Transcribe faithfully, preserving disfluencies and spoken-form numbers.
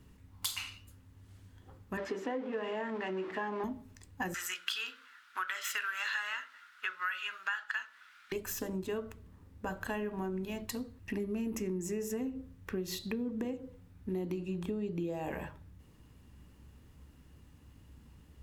Wachezaji wa Yanga ni kama Aziz Ki, Mudathir Yahya, Ibrahim Baka, Dickson Job, Bakari Mwamnyeto, Clement Mzize, Prince Dube na Djigui Diarra.